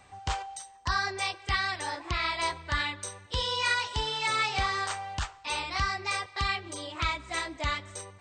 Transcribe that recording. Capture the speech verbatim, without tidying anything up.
Old MacDonald had a farm, E I E I O. And on that farm he had some ducks.